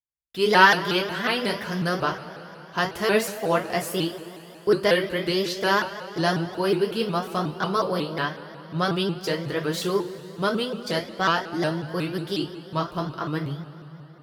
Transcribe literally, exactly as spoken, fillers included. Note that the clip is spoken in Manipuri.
ꯀꯤꯂꯥ ꯒꯦꯠ ꯍꯥꯏꯅ ꯈꯪꯅꯕ ꯍꯊꯔꯁ ꯐꯣꯔꯠ ꯑꯁꯤ ꯎꯠꯇꯔ ꯄ꯭ꯔꯗꯦꯁꯇ ꯂꯝꯀꯣꯏꯕꯒꯤ ꯃꯐꯝ ꯑꯃ ꯑꯣꯏꯅ ꯃꯃꯤꯡ ꯆꯠꯇ꯭ꯔꯕꯁꯨ ꯃꯃꯤꯡ ꯆꯠꯄ ꯂꯝꯀꯣꯏꯕꯒꯤ ꯃꯐꯝ ꯑꯃꯅꯤ꯫